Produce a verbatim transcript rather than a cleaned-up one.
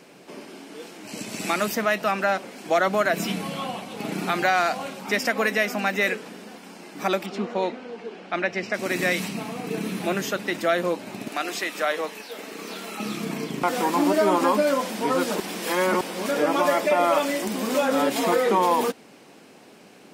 মানব সেবায় তো আমরা বরাবর আছি, আমরা চেষ্টা করে যাই সমাজের ভালো কিছু হোক, আমরা চেষ্টা করে যাই মনুষ্যত্বের জয় হোক, মানুষের জয় হোক। অনুভূতি হলো এরকম একটা ছোট্ট